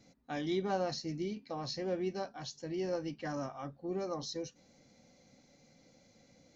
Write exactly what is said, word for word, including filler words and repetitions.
Allí va decidir que la seva vida estaria dedicada a cura dels seus pacients.